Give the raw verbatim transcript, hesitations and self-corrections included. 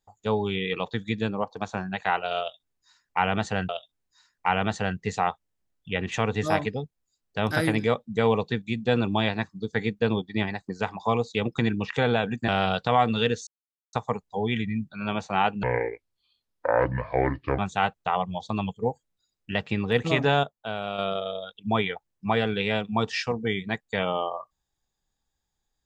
جو لطيف جدا. رحت مثلا هناك على على مثلا على مثلا تسعة، يعني في شهر تسعة اه. كده. تمام. فكان ايوه. الجو جو لطيف جدا، المياه هناك نظيفه جدا، والدنيا هناك مش زحمه خالص. هي ممكن المشكله اللي قابلتنا آه، طبعا غير السفر الطويل، ان إننا مثلا قعدنا قعدنا حوالي ثمان ساعات على ما وصلنا مطروح. لكن غير اه. كده آه، الميه الميه اللي هي ميه الشرب هناك